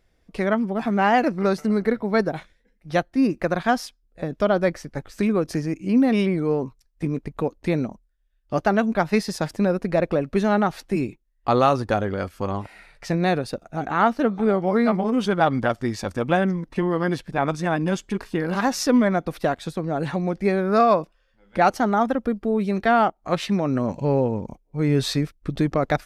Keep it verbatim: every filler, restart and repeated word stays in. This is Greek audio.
Και γράφω από κάτω να έρθω στη μικρή κουβέντα. Γιατί, καταρχάς, ε, τώρα εντάξει, θα ακουστεί λίγο τσίζι, είναι λίγο τιμητικό. Τι εννοώ. Όταν έχουν καθίσει σε αυτήν εδώ την καρέκλα, ελπίζω να είναι αυτή. Αλλάζει καρέκλα αυτή φορά. Ξενέρωσα. Άνθρωποι που θα μπορούσε να μην καθίσει σε αυτή. Απλά είναι πιο μειωμένες πιθανότητες για να νιώσει πιο χειρά. Άσε με να το φτιάξω στο μυαλό μου ότι εδώ κάτσαν άνθρωποι που γενικά, όχι μόνο ο, ο Ιωσήφ που του είπα κάθε